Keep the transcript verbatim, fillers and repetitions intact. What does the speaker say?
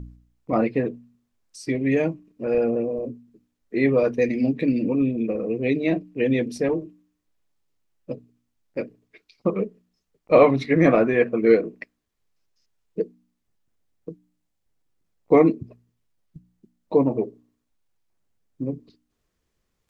بعد كده اثيوبيا. آه ايه بقى تاني؟ ممكن نقول غينيا، غينيا بيساو. اه مش غينيا العادية، خلي بالك. كون كونغو.